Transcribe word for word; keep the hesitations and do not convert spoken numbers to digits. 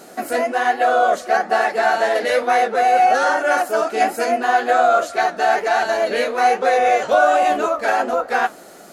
Сына Лёшка, догадливый был, раз сукин сын Лёшка, догадливый был. Ой, ну-ка, ну-ка.